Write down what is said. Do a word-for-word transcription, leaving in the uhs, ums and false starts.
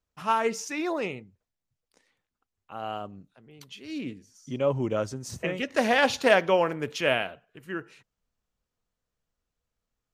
high ceiling. Um, I mean, geez. You know who doesn't stink? And get the hashtag going in the chat. If you're